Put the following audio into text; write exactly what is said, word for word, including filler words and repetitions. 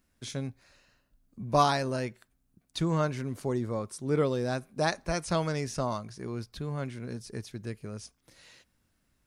by like two hundred forty votes. Literally, that that that's how many songs. It was two hundred. It's it's ridiculous.